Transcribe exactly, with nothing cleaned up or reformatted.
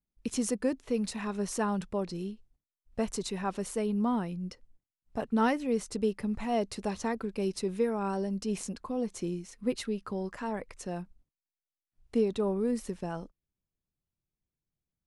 It is a good thing to have a sound body, better to have a sane mind, but neither is to be compared to that aggregate of virile and decent qualities which we call character. Theodore Roosevelt.